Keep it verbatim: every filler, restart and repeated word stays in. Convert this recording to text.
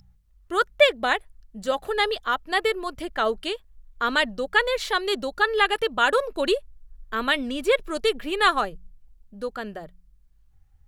প্রত্যেকবার যখন আমি আপনাদের মধ্যে কাউকে আমার দোকানের সামনে দোকান লাগাতে বারণ করি, আমার নিজের প্রতি ঘৃণা হয়। দোকানদার